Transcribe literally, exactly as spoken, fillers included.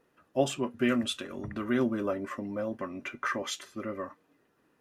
Also at Bairnsdale, the railway line from Melbourne to crossed the river.